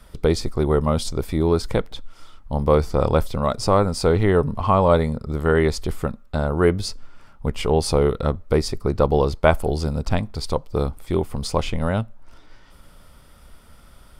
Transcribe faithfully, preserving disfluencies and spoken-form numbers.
basically where most of the fuel is kept on both uh, left and right side. And so here I'm highlighting the various different uh, ribs, which also uh, basically double as baffles in the tank to stop the fuel from slushing around.